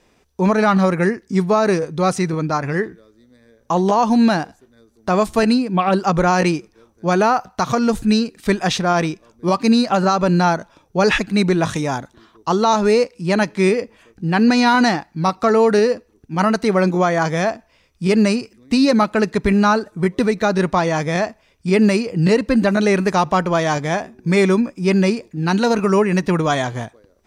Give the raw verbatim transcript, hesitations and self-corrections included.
உமரிலான் அவர்கள் இவ்வாறு துஆ செய்து வந்தார்கள். அல்லாஹும்ம தவஃபனி மஅல் அப்ராரி வலா தஹல்லுஃப்னி ஃபில் அஷ்ராரி வக்னி அஸாபன்னார் வல்ஹக்னி பில் அஹ்யார். அல்லாஹ்வே, எனக்கு நன்மையான மக்களோடு மரணத்தை வழங்குவாயாக, என்னை தீய மக்களுக்கு பின்னால் விட்டு வைக்காதிருப்பாயாக, என்னை நெருப்பின் தண்டனையிலிருந்து காப்பாற்றுவாயாக, மேலும் என்னை நல்லவர்களோடு இணைத்து விடுவாயாக.